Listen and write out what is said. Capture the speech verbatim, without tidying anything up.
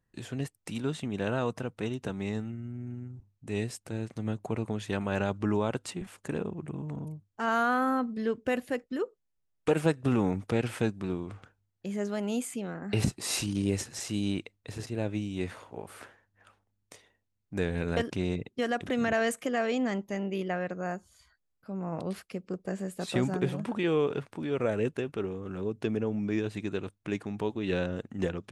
Es un estilo similar a otra peli también de estas, no me acuerdo cómo se llama, era Blue Archive, creo, Blue. Ah, Blue, Perfect Blue. Perfect Blue, Perfect Blue. Esa es buenísima. Es, sí, es, sí, esa sí la vi, viejo. De Yo, verdad que yo la primera vez que la vi no entendí, la verdad. Como, uff, ¿qué putas está sí, un- es un pasando? poquillo, es un poquito rarete, pero luego te mira un vídeo así que te lo explica un poco y ya, ya lo